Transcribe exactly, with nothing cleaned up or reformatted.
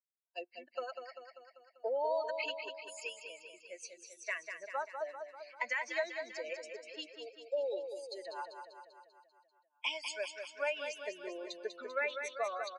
Open book. All the people could see him because he was standing above them, and as he opened it, the people all stood up. Ezra praised the Lord, the great God,